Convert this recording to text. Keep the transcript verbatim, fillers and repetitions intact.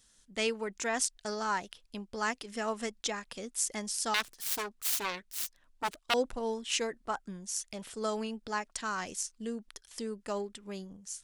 They were dressed alike in black velvet jackets and soft silk shirts, with opal shirt buttons and flowing black ties looped through gold rings.